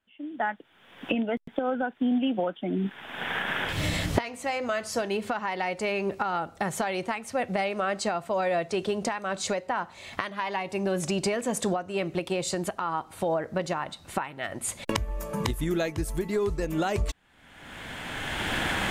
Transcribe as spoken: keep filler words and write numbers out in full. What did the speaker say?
that investors are keenly watching. Thanks very much, Soni, for highlighting, uh, uh, sorry, thanks very much uh, for uh, taking time out, Shweta, and highlighting those details as to what the implications are for Bajaj Finance. If you like this video, then like,